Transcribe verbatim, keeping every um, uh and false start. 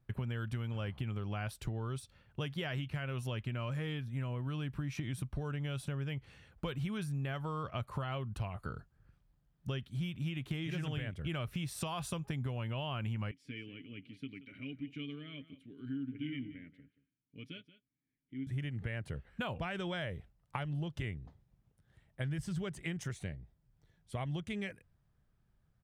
like when they were doing like, you know, their last tours, like, yeah, he kind of was like, you know, hey, you know, I really appreciate you supporting us and everything. But he was never a crowd talker. Like he'd, he'd occasionally, he you know, if he saw something going on, he might say like, like you said, like to help each other out. That's what we're here to do. Banter. What's that? He was, he didn't banter. No. By the way, I'm looking, and this is what's interesting. So I'm looking at